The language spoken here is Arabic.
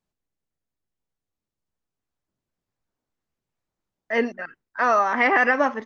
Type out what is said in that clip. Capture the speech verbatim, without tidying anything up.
ال- اه هيهربها في